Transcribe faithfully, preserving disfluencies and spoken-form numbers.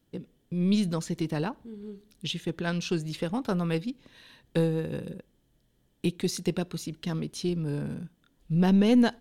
mise dans cet état-là. Mmh. J'ai fait plein de choses différentes hein, dans ma vie. Euh, et que ce n'était pas possible qu'un métier me, m'amène